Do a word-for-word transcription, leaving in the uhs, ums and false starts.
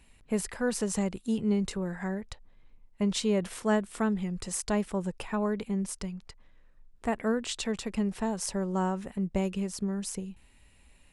His curses had eaten into her heart, and she had fled from him to stifle the coward instinct that urged her to confess her love and beg his mercy.